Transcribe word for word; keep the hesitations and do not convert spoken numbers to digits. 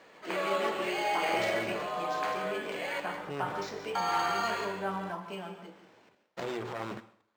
participate in many programs knocking on the